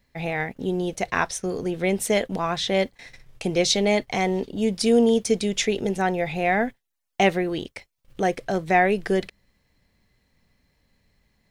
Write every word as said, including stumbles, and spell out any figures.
your hair. You need to absolutely rinse it, wash it, condition it, and you do need to do treatments on your hair every week. Like a very good